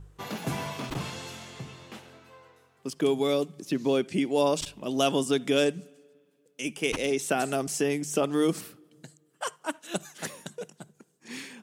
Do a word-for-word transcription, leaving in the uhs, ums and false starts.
What's good, world? It's your boy Pete Walsh. My levels are good, a k a. Satnam Singh, Sunroof.